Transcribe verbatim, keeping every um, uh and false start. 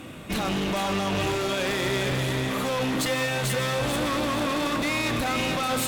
thẳng vào lòng người, không che giấu đi thẳng vào